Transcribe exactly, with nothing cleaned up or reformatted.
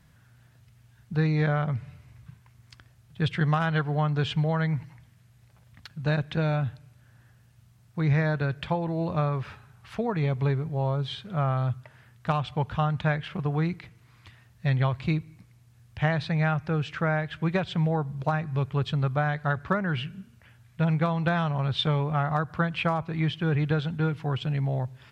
The uh, just to remind everyone this morning that uh, we had a total of forty, I believe it was, uh, gospel contacts for the week, and y'all keep passing out those tracts. We got some more black booklets in the back. Our printer's done gone down on us, so our, our print shop that used to do it, he doesn't do it for us anymore.